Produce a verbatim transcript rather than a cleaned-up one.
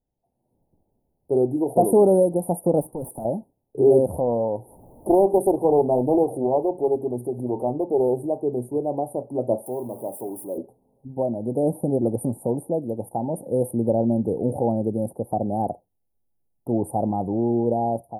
Pero digo ¿Estás Hollow seguro de que esa es tu respuesta, eh? eh Te dejo... Creo que es el Hollow Knight, no lo he jugado, puede que me esté equivocando, pero es la que me suena más a plataforma que a Souls-like. Bueno, yo te voy a definir lo que es un Souls-like, ya que estamos, es literalmente un juego en el que tienes que farmear tus armaduras,